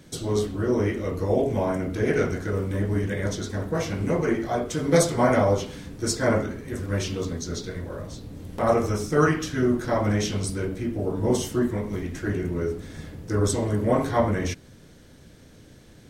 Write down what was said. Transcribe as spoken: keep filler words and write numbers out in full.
This was really a gold mine of data that could enable you to answer this kind of question. Nobody, I, to the best of my knowledge, this kind of information doesn't exist anywhere else. Out of the thirty-two combinations that people were most frequently treated with, there was only one combination